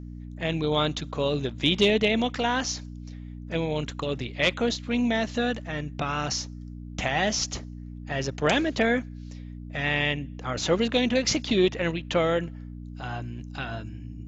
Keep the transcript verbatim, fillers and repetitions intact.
and we want to call the video demo class, and we want to call the echo string method and pass test as a parameter, and our server is going to execute and return um, um,